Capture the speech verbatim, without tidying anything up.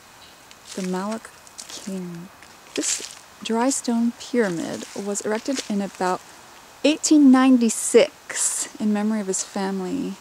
The Malak King. This dry stone pyramid was erected in about eighteen ninety-six in memory of his family